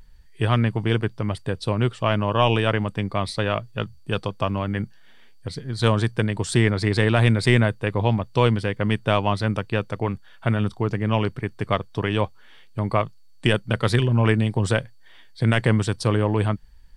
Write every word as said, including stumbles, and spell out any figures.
ihan niin kuin vilpittömästi, että se on yksi ainoa ralli Jari-Matin kanssa ja, ja, ja, tota noin, niin, ja se, se on sitten niin kuin siinä, siis ei lähinnä siinä, etteikö hommat toimisi eikä mitään, vaan sen takia, että kun hänellä nyt kuitenkin oli brittikartturi jo, jonka tietnäkä silloin oli niin kuin se, se näkemys, että se oli ollut ihan